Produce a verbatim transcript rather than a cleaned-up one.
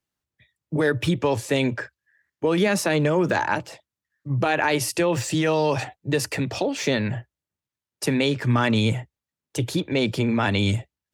where people think, well, yes, I know that, but I still feel this compulsion to make money, to keep making money,